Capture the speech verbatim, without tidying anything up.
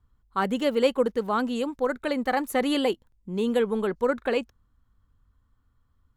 அதிக விலை கொடுத்து வாங்கியும் பொருட்களின் தரம் சரியில்லை. நீங்கள் உங்கள் பொருட்களை